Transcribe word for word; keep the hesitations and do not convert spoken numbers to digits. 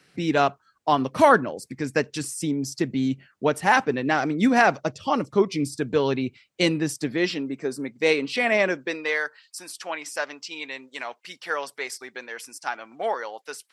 beat up on the Cardinals, because that just seems to be what's happened. And now, I mean, you have a ton of coaching stability in this division because McVay and Shanahan have been there since twenty seventeen. And, you know, Pete Carroll's basically been there since time immemorial at this